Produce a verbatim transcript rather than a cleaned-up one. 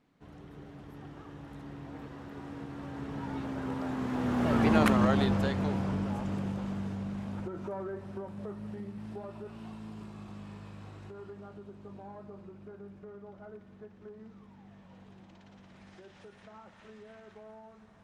I've been on a rally takeoff. The correct from fifteenth Squadron, serving under the command of Lieutenant Colonel Alex Dickley, gets it nicely airborne.